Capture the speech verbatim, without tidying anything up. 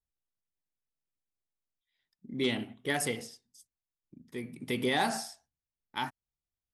Bien, ¿qué haces? ¿Te, te quedás?